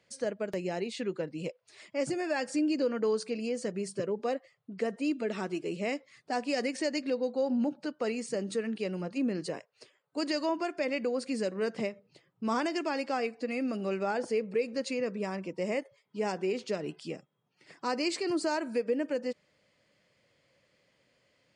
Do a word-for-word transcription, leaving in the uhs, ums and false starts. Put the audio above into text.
स्तर पर तैयारी शुरू कर दी है। ऐसे में वैक्सीन की दोनों डोज के लिए सभी स्तरों पर गति बढ़ा दी गई है ताकि अधिक से अधिक लोगों को मुक्त परिसंचरण की अनुमति मिल जाए। कुछ जगहों पर पहले डोज की जरूरत है। महानगर पालिका आयुक्त ने मंगलवार से ब्रेक द चेन अभियान के तहत यह आदेश जारी किया। आदेश के अनुसार विभिन्न प्रति